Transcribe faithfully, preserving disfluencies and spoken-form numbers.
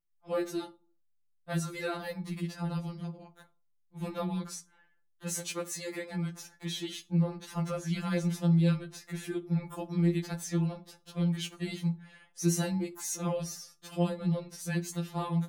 Heute also wieder ein digitaler Wunderbook. Wunderbooks, das sind Spaziergänge mit Geschichten und Fantasiereisen von mir mit geführten Gruppenmeditationen und tollen Gesprächen. Es ist ein Mix aus Träumen und Selbsterfahrung.